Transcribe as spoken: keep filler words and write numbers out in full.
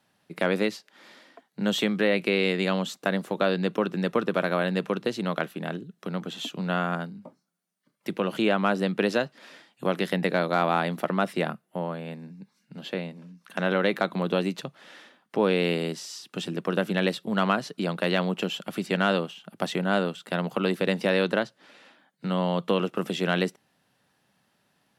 que a veces no siempre hay que, digamos, estar enfocado en deporte, en deporte para acabar en deporte, sino que al final, bueno, pues es una tipología más de empresas, igual que gente que acaba en farmacia o en, no sé, en Canal Oreca, como tú has dicho, pues, pues el deporte al final es una más, y aunque haya muchos aficionados, apasionados, que a lo mejor lo diferencia de otras, no todos los profesionales